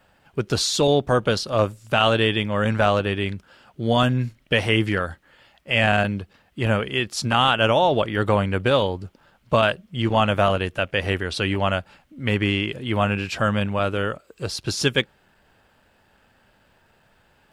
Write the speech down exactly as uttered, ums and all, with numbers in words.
with the sole purpose of validating or invalidating one behavior. And, you know, it's not at all what you're going to build, but you want to validate that behavior. So you want to, maybe you want to determine whether a specific